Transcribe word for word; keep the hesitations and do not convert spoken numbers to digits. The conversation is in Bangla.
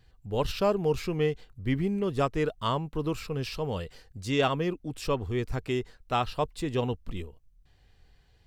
বর্ষার মরশুমে বিভিন্ন জাতের আম প্রদর্শনের সময় যে আমের উৎসব হয়ে থাকে, তা সবচেয়ে জনপ্রিয়।